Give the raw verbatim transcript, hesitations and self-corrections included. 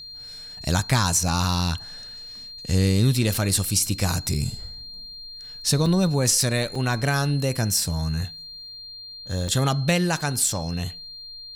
è la casa, è inutile fare i sofisticati. Secondo me può essere una grande canzone, eh, cioè una bella canzone.